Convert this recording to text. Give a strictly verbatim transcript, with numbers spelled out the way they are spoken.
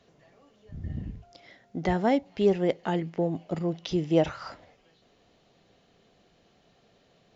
давай первый альбом руки вверх